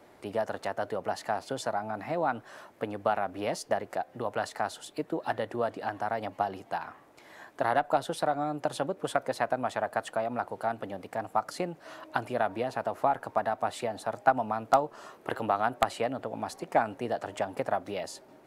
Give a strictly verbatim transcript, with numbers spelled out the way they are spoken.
Tiga tercatat dua belas kasus serangan hewan penyebar rabies. Dari dua belas kasus itu ada dua diantaranya balita. Terhadap kasus serangan tersebut, Pusat Kesehatan Masyarakat Sukaya melakukan penyuntikan vaksin anti rabies atau V A R kepada pasien serta memantau perkembangan pasien untuk memastikan tidak terjangkit rabies.